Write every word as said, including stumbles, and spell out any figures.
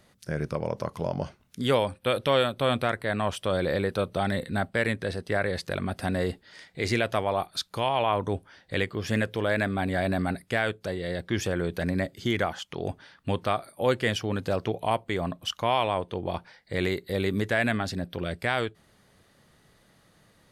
eri tavalla taklaamaan. Joo, toi, toi, on, toi on tärkeä nosto, eli, eli tota, niin nämä perinteiset järjestelmäthän ei, ei sillä tavalla skaalaudu, eli kun sinne tulee enemmän ja enemmän käyttäjiä ja kyselyitä, niin ne hidastuu, mutta oikein suunniteltu A P I on skaalautuva, eli, eli mitä enemmän sinne tulee käyttäjiä,